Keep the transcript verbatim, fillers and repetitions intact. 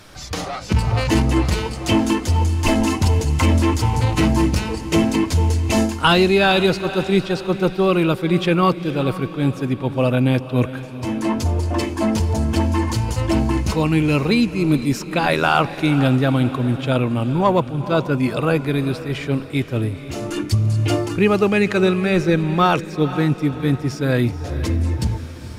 Airi airi ascoltatrici e ascoltatori, la felice notte dalle frequenze di Popolare Network con il rhythm di Skylarking andiamo a incominciare una nuova puntata di Reggae Radio Station Italy. Prima domenica del mese, marzo duemilaventisei.